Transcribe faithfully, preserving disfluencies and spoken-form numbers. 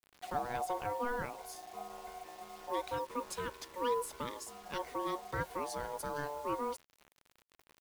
Formalizing our words. We can protect green space and create buffer zones along rivers.